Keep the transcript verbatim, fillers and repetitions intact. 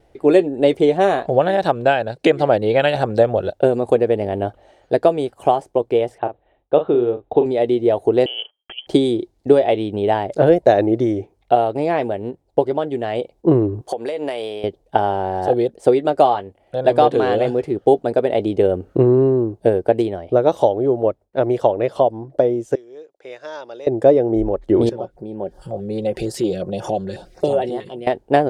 กูเล่นใน พี ห้าผมว่าน่าจะทำได้นะเกมสมัยนี้ก็น่าจะทำได้หมดแหละเออมันควรจะเป็นอย่างนั้นเนาะแล้วก็มี cross progress ครับก็คือคุณมี ไอ ดี เดียวคุณเล่นที่ด้วย ไอ ดี นี้ได้เอ้ยแต่อันนี้ดีเออง่ายๆเหมือนโปเกมอนยูไนท์ผมเล่นในอ่าสวิตสวิตมาก่อนแล้วก็มาในมือถือปุ๊บมันก็เป็น ไอ ดี เดิมอืมเออก็ดีหน่อยแล้วก็ของอยู่หมดอ่ะมีของในคอมไปซื้อ พี ห้า มาเล่นก็ยังมีหมดอยู่ใช่ป่ะมีหมดผมมีใน พี สี่ ครับในคอมเลยเอออันเนี้ยอันเนี้ยน่า